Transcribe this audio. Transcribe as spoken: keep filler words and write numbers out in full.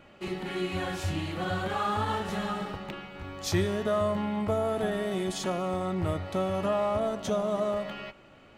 चिदंबरेश Nataraj